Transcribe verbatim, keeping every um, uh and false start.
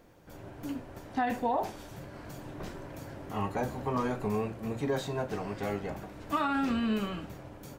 太鼓？あの外国のよくむき出しになってるおもちゃあるじゃん。あ、うんうん。